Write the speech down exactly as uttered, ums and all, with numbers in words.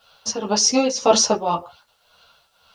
La conservació és força bo.